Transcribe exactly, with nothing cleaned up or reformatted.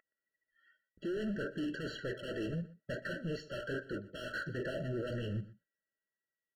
During the Beatles recording, McCartney started to bark without warning.